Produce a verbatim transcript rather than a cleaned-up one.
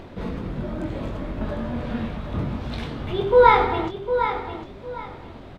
People have been, people have been